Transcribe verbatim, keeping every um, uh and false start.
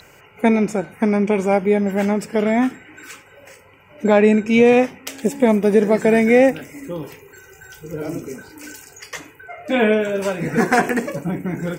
Financer financer साहब भी हमें फाइनेंस कर रहे हैं, गाड़ी इनकी है, इस पे हम तजुर्बा करेंगे।